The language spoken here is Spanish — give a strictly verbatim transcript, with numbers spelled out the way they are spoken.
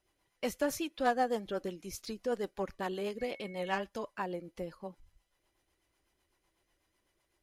Está situada dentro del distrito de Portalegre en el Alto Alentejo.